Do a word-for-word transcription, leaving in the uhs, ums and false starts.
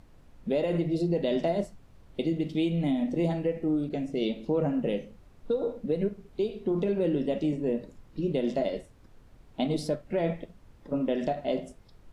Whereas if you see the delta S, it is between uh, three hundred to, you can say, four hundred. So when you take total value, that is the P delta S, and you subtract from delta H,